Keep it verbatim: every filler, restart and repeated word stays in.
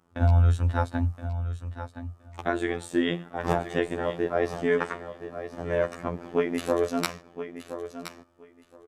And we'll do some testing. And we'll do some testing. As you can see, I have taken out the ice cubes, and they are completely frozen. Completely frozen.